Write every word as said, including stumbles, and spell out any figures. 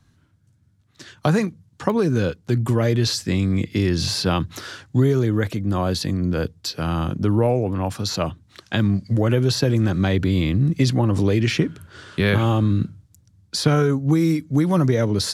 I think probably the, the greatest thing is um, really recognising that uh, the role of an officer, and whatever setting that may be in, is one of leadership. Yeah. Um, so we we want to be able to